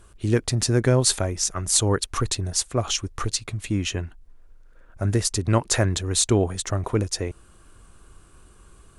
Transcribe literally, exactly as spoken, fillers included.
He looked into the girl's face and saw its prettiness flush with pretty confusion, and this did not tend to restore his tranquillity.